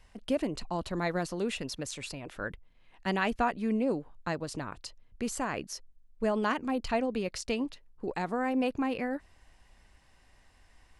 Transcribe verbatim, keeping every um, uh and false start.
given to alter my resolutions, Mister Sandford, and I thought you knew I was not. Besides, will not my title be extinct, whoever I make my heir?